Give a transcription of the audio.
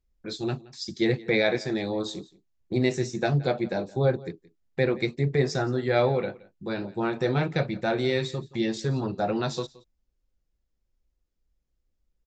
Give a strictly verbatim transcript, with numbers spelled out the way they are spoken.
personas, si quieres pegar ese negocio y necesitas un capital fuerte. Pero ¿qué estoy pensando yo ahora? Bueno, con el tema del capital y eso, pienso en montar una sociedad